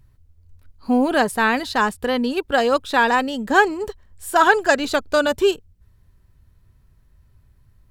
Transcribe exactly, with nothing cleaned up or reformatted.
હું રસાયણશાસ્ત્રની પ્રયોગશાળાની ગંધ સહન કરી શકતો નથી.